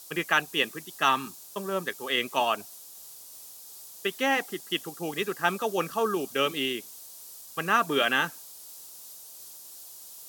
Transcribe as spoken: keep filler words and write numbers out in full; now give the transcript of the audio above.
มันคือการเปลี่ยนพฤติกรรมต้องเริ่มจากตัวเองก่อนไปแก้ผิดผิดถูกถูกนี้สุดท้ายมันก็วนเข้าลูปเดิมอีกมันน่าเบื่อนะ